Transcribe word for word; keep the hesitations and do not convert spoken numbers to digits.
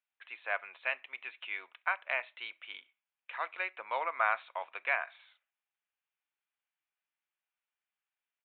thirty-seven centimeters cubed at S T P. Calculate the molar mass of the gas.